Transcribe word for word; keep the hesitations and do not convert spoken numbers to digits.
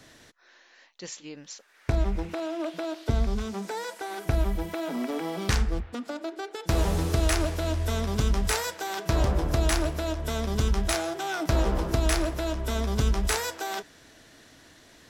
des Lebens.